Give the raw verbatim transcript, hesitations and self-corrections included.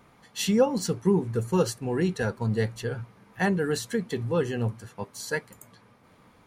She also proved the first Morita conjecture and a restricted version of the second.